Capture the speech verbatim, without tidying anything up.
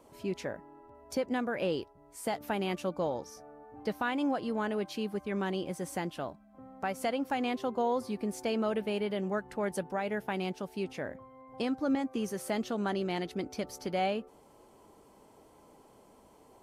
future. Tip number eight, set financial goals. Defining what you want to achieve with your money is essential. By setting financial goals, you can stay motivated and work towards a brighter financial future. Implement these essential money management tips today.